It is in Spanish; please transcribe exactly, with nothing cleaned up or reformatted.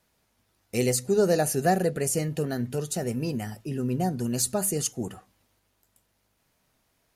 El escudo de la ciudad representa una antorcha de mina iluminando un espacio oscuro.